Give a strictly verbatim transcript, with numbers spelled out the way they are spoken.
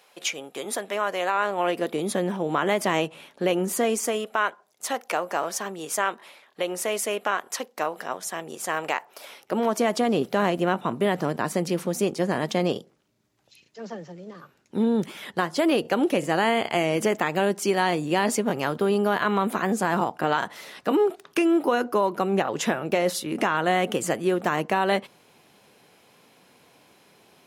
傳短信俾我哋啦，我哋嘅短信號碼咧就係零四四八七九九三二三，零四四八七九九三二三嘅。咁我知阿 Jenny 都喺電話旁邊啦，同佢打聲招呼先。早晨啊 Jenny。早晨 Selina。嗯，嗱 Jenny， 咁其實咧，誒、呃，即係大家都知啦，而家小朋友都應該啱啱返晒學噶啦。咁經過一個咁悠長嘅暑假咧，其實要大家咧。